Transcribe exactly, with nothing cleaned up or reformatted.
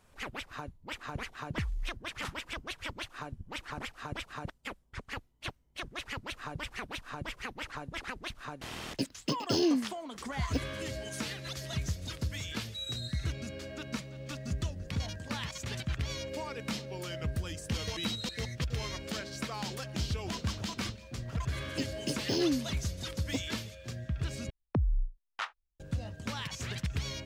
had had had had had had had had had phonograph. Party people in a place to be. Want a fresh style? Let me show you. People's in a place to be. This is plastic.